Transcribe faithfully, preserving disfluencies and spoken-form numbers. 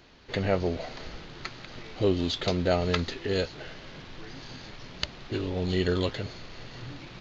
can have the hoses come down into it. Be a little neater looking.